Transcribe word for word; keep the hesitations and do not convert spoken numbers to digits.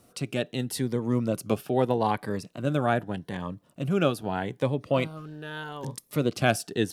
to get into the room that's before the lockers, and then the ride went down. And who knows why? The whole point oh, no. for the test is